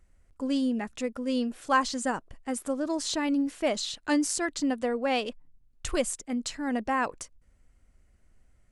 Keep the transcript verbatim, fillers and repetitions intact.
Gleam after gleam flashes up as the little shining fish, uncertain of their way, twist and turn about.